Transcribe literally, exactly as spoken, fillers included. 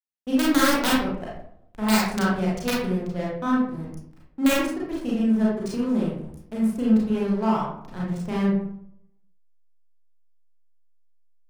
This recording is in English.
Even my advocate, perhaps not yet taken into their confidence, notes the proceedings of the two ladies and seemed to be at a loss to understand them.